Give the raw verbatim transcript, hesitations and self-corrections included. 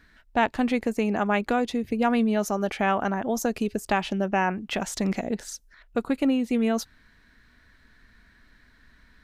Backcountry Cuisine are my go-to for yummy meals on the trail, and I also keep a stash in the van just in case. For quick and easy meals,